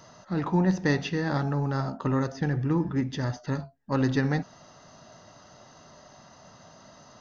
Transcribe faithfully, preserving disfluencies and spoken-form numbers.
Alcune specie hanno una colorazione blu-grigiastra o leggermente